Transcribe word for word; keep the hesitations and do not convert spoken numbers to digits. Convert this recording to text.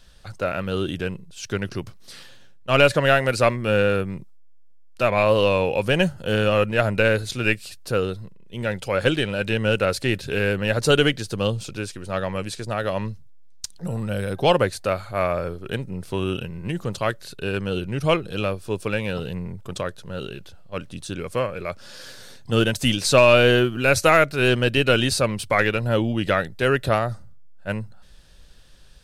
der er med i den skønne klub. Nå, lad os komme i gang med det samme. Der er meget at, at vende, og jeg har endda slet ikke taget, ikke engang tror jeg halvdelen af det med, der er sket. Men jeg har taget det vigtigste med, så det skal vi snakke om. Og vi skal snakke om nogle quarterbacks, der har enten fået en ny kontrakt med et nyt hold, eller fået forlænget en kontrakt med et hold, de tidligere før, eller noget i den stil. Så øh, lad os starte med det, der ligesom sparkede den her uge i gang. Derek Carr, han